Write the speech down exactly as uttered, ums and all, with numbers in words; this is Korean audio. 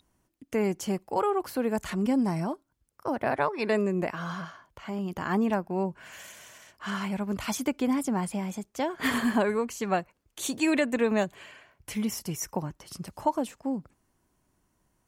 때 제 꼬르륵 소리가 담겼나요? 꼬르륵 이랬는데 아 다행이다. 아니라고. 아 여러분 다시 듣긴 하지 마세요. 아셨죠? 혹시 막 귀 기울여 들으면 들릴 수도 있을 것 같아. 진짜 커가지고.